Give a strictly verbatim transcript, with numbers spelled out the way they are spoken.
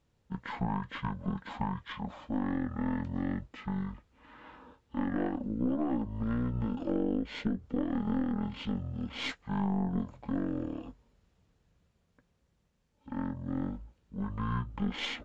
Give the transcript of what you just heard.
a church in the church of Fraternity. And I, what I mean also by that is in the Spirit of God. Amen. We need this.